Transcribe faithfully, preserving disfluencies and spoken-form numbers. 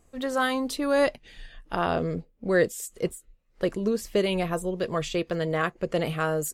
design to it, um, where it's it's like loose fitting. It has a little bit more shape in the neck, but then it has